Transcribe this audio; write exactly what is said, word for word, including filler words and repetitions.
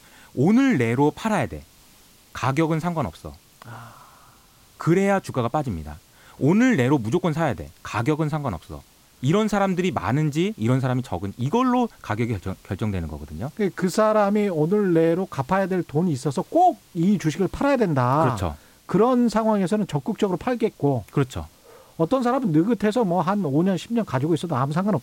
오늘 내로 팔아야 돼. 가격은 상관없어. 그래야 주가가 빠집니다. 오늘 내로 무조건 사야 돼. 가격은 상관없어. 이런 사람들이 많은지 이런 사람이 적은 이걸로 가격이 결정, 결정되는 거거든요. 그 사람이 오늘 내로 갚아야 될 돈이 있어서 꼭 이 주식을 팔아야 된다. 그렇죠. 그런 상황에서는 적극적으로 팔겠고. 그렇죠. 어떤 사람은 느긋해서 뭐 한 오 년, 십 년 가지고 있어도 아무 상관없